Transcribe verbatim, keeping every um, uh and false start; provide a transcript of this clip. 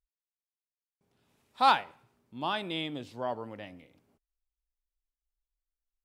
Hi, my name is Robert Mudengi.